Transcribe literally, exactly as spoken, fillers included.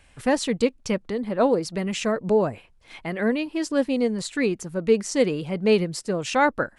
Professor Dick Tipton had always been a sharp boy, and earning his living in the streets of a big city had made him still sharper.